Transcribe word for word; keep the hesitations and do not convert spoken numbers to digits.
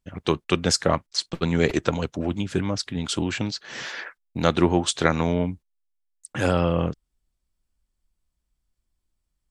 A to, to dneska splňuje i ta moje původní firma Screening Solutions. Na druhou stranu